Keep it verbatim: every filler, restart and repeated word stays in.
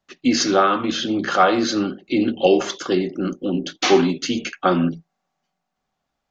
islamischen Kreisen in Auftreten und Politik an.